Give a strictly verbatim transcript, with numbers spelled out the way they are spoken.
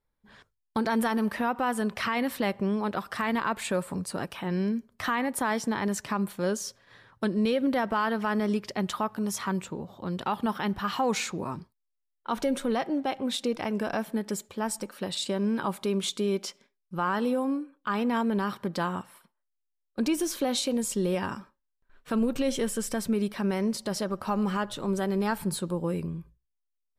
Und an seinem Körper sind keine Flecken und auch keine Abschürfung zu erkennen, keine Zeichen eines Kampfes. Und neben der Badewanne liegt ein trockenes Handtuch und auch noch ein paar Hausschuhe. Auf dem Toilettenbecken steht ein geöffnetes Plastikfläschchen, auf dem steht Valium, Einnahme nach Bedarf. Und dieses Fläschchen ist leer. Vermutlich ist es das Medikament, das er bekommen hat, um seine Nerven zu beruhigen.